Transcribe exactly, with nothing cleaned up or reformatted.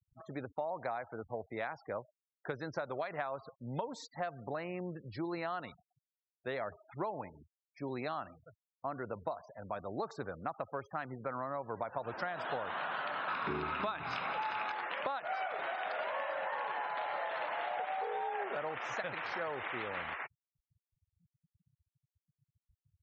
to be the fall guy for this whole fiasco, because inside the White House, most have blamed Giuliani. They are throwing Giuliani under the bus, and by the looks of him, not the first time he's been run over by public transport. But, but, that old second show feeling.